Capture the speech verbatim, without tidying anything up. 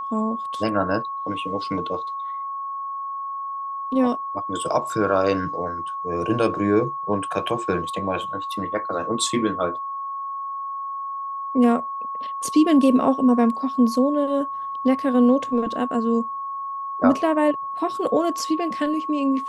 braucht. Länger, ne? Habe ich mir auch schon gedacht. Ja, Machen wir so Apfel rein und äh, Rinderbrühe und Kartoffeln. Ich denke mal, das wird eigentlich ziemlich lecker sein. Und Zwiebeln halt. ja. Zwiebeln geben auch immer beim Kochen so eine leckere Note mit ab. Also Ja, mittlerweile kochen ohne Zwiebeln kann ich mir irgendwie